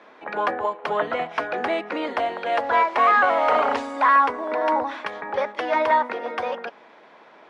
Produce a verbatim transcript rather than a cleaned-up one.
Make me lele, baby, I love you, take